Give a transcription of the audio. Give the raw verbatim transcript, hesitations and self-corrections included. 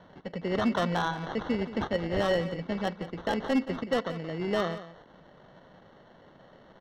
que se dieron con la, no sé si viste ese video de inteligencia artificial, yo necesito con el hilo